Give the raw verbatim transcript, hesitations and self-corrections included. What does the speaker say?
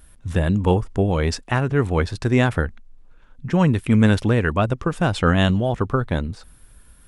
Then both boys added their voices to the effort, joined a few minutes later by the professor and Walter Perkins.